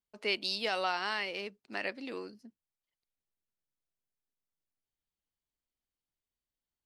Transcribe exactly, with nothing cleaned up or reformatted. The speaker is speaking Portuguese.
Bateria lá, é maravilhoso.